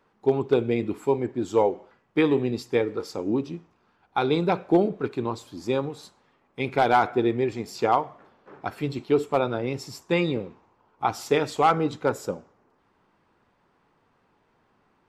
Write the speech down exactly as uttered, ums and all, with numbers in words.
como também do Famepsol pelo Ministério da Saúde, além da compra que nós fizemos em caráter emergencial, a fim de que os paranaenses tenham acesso à medicação.